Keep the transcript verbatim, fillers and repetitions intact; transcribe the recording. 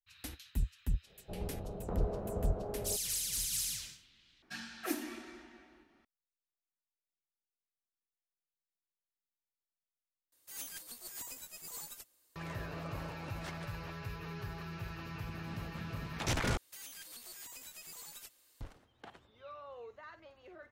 Yo, that made me hurt.